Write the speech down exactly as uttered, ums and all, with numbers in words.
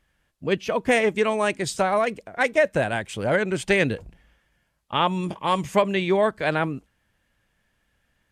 which, okay, if you don't like his style, I, I get that, actually. I understand it. I'm I'm from New York, and I'm